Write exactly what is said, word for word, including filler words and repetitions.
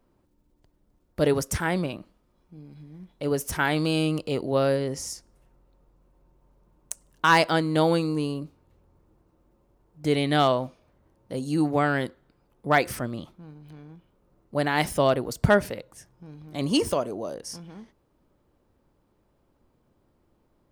But it was timing. Mm-hmm. It was timing. It was, I unknowingly didn't know that you weren't right for me mm-hmm. when I thought it was perfect. Mm-hmm. And he thought it was. Mm-hmm.